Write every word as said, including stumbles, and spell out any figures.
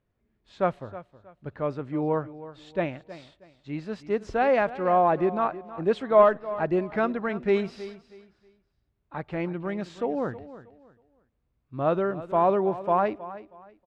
suffer because of your stance. Jesus did say, after all, I did not, in this regard, I didn't come to bring peace. I came to bring a sword. Mother and father will fight.